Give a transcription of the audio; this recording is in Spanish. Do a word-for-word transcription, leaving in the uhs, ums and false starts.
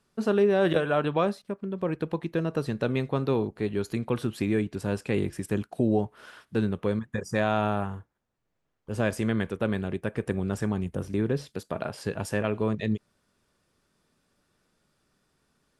Esa es la idea. Yo, la, yo voy a decir que aprendo ahorita un poquito de natación también cuando que yo estoy con el subsidio y tú sabes que ahí existe el cubo donde uno puede meterse a... Pues a ver si me meto también ahorita que tengo unas semanitas libres, pues para hace- hacer algo en, en mi...